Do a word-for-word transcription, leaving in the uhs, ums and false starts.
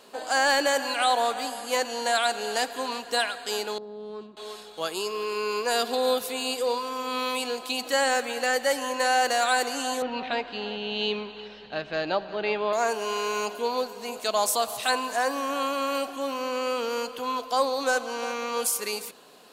قرآنا عربيا لعلكم تعقلون وإنه في أم الكتاب لدينا لعلي حكيم أفنضرب عنكم الذكر صفحا أن كنتم قوما مسرفين